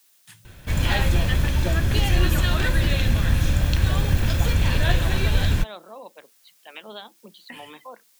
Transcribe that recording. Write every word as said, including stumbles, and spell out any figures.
Me lo robo, pero si usted me lo da, muchísimo mejor.